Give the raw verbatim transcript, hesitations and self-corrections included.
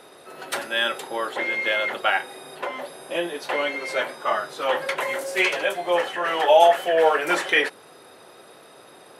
And then, of course, it indented the back. And it's going to the second card. So you can see, and it will go through all four, in this case,